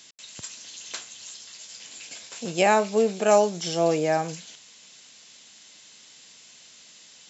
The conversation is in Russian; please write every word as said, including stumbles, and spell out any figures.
Я выбрал Джоя.